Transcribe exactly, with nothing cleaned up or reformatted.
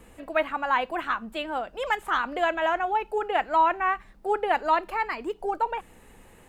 กูไปทำอะไรกูถามจริงเหอะนี่มันสามเดือนมาแล้วนะเว้ยกูเดือดร้อนนะกูเดือดร้อนแค่ไหนที่กูต้องไป